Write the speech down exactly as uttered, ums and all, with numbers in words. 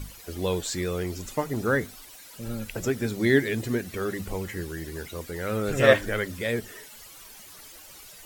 There's low ceilings. It's fucking great. Mm. It's like this weird, intimate, dirty poetry reading or something. I don't know. That's yeah. how it's got a game.